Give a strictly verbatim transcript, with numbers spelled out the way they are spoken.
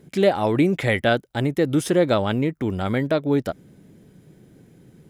इतले आवडीन खेळटात आनी ते दुसऱ्या गांवांनी टुर्नामेंटाक वयता.